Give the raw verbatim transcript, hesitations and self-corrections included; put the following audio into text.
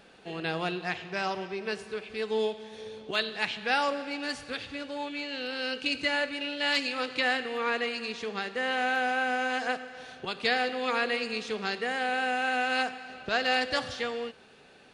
والأحبار بما استحفظوا والأحبار بما استحفظوا من كتاب الله وكانوا عليه شهداء وكانوا عليه شهداء فلا تخشوا